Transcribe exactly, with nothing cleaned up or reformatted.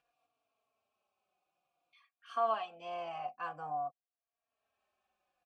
ハワイね、あの